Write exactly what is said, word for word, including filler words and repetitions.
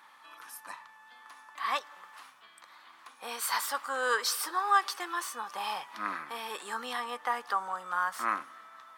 ですね。はい、えー、早速質問が来てますので、うんえー、読み上げたいと思います、うん